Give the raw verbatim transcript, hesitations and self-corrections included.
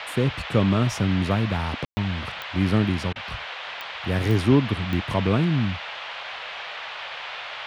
fait et comment ça nous aide à apprendre les uns des autres et à résoudre des problèmes